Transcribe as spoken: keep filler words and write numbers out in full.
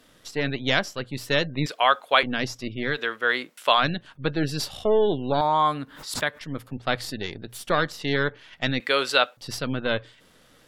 understand that, yes, like you said, these are quite nice to hear. They're very fun, but there's this whole long spectrum of complexity that starts here and it goes up to some of the